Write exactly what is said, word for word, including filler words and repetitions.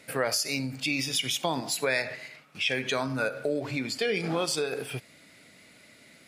for us in Jesus' response, where he showed John that all he was doing was a